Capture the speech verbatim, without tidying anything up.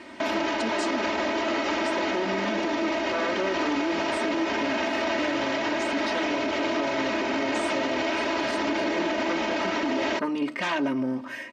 Con il calamo